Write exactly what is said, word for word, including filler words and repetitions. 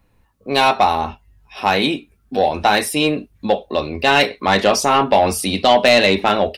亞爸喺黃大仙睦鄰街買咗三磅士多啤梨返屋企